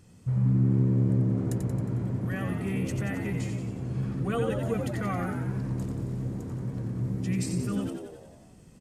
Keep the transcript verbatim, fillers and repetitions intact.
Rally gauge package. Well-equipped car. Jason Phillips.